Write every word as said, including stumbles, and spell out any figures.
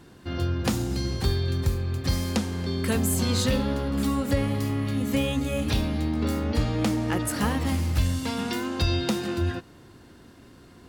Comme si je pouvais veiller à travers